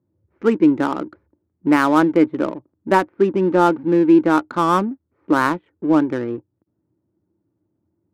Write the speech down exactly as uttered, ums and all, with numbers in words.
Sleeping Dogs, now on digital. That's sleeping dogs movie dot com slash Wondery.